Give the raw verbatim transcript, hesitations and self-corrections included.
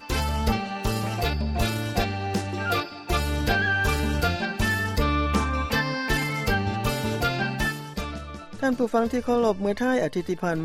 ท่านผู้ฟังที่เคารพเมื่อท้ายอาทิตย์ที่ผ่าน